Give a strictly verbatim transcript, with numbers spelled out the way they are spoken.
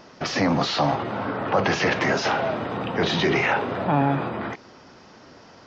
Sem emoção, pode ter certeza. Eu te diria. Ah.